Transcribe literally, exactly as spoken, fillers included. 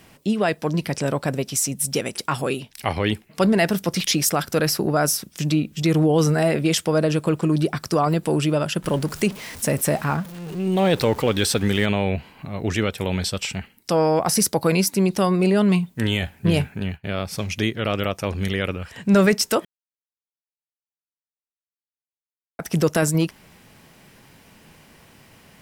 é ypsilon podnikateľ roka dvetisícdeväť. Ahoj. Ahoj. Poďme najprv po tých číslach, ktoré sú u vás vždy, vždy rôzne. Vieš povedať, že koľko ľudí aktuálne používa vaše produkty cca? No je to okolo desať miliónov užívateľov mesačne. To asi spokojný s týmito miliónmi? Nie, nie, nie. nie. Ja som vždy rád rátal v miliardách. No veď to. Taký dotazník.